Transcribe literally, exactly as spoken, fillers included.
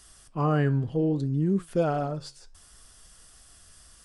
I'm holding you fast.